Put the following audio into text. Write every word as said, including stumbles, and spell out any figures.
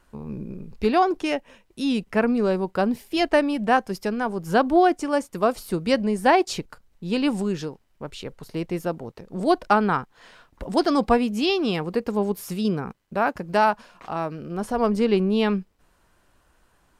пеленки и кормила его конфетами, да, то есть она вот заботилась вовсю. Бедный зайчик еле выжил вообще после этой заботы. Вот она. Вот оно поведение вот этого вот свина, да, когда а, на самом деле не...